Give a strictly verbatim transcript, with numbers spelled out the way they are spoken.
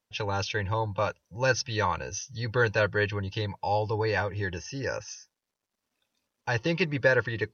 last train home, but let's be honest, you burnt that bridge when you came all the way out here to see us. I think it'd be better for you to